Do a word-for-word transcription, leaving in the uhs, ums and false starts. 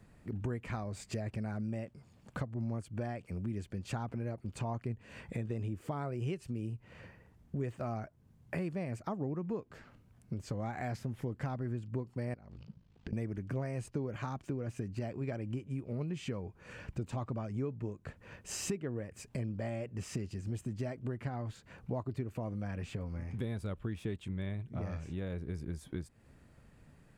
brick house, Jack and I met a couple months back, and we just been chopping it up and talking. And then he finally hits me with, uh, hey, Vance, I wrote a book. And so I asked him for a copy of his book, man. I've been able to glance through it, hop through it. I said, Jack, we got to get you on the show to talk about your book, Cigarettes and Bad Decisions. Mister Jack Brickhouse, welcome to the Father Matters Show, man. Vance, I appreciate you, man. Yes. Uh, yeah, it's, it's, it's